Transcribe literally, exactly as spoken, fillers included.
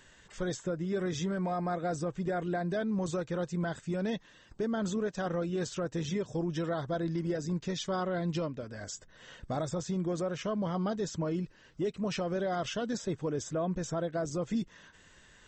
فرستادی رژیم معمر قذافی در لندن مذاکراتی مخفیانه به منظور طراحی استراتژی خروج رهبر لیبی از این کشور انجام داده است. بر اساس این گزارش‌ها محمد اسماعیل، یک مشاور ارشد سیف الاسلام پسر قذافی،